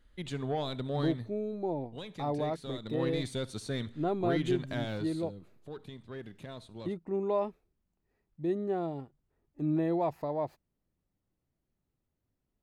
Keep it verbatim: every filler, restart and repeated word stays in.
Region one, Des Moines. Lincoln takes on Des Moines East. That's the same region as uh, fourteenth rated Council Bluffs.